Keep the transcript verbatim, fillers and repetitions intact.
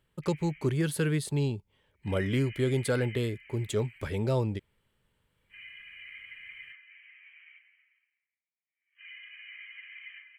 పాతకాలపు కొరియర్ సర్వీస్ని మళ్లీ ఉపయోగించాలంటే కొంచెం భయంగా ఉంది.